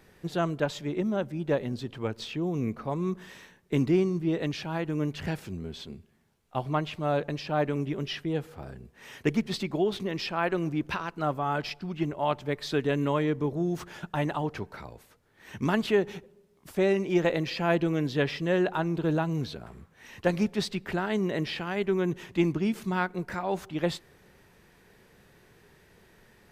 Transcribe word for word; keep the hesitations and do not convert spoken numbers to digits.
dass wir immer wieder in Situationen kommen, in denen wir Entscheidungen treffen müssen. Auch manchmal Entscheidungen, die uns schwerfallen. Da gibt es die großen Entscheidungen wie Partnerwahl, Studienortwechsel, der neue Beruf, ein Autokauf. Manche fällen ihre Entscheidungen sehr schnell, andere langsam. Dann gibt es die kleinen Entscheidungen, den Briefmarkenkauf, die Rest